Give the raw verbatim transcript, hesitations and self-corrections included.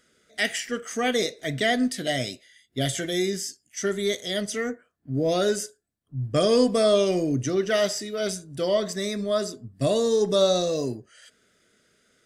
Extra credit again today. Yesterday's trivia answer was Bobo. JoJo Siwa's dog's name was Bobo.